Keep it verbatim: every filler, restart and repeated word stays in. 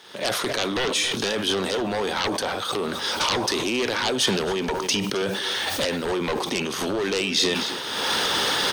Africa Lodge, daar hebben ze zo'n heel mooi houten, houten herenhuis. En dan hoor je hem ook typen en hoor je hem ook dingen voorlezen.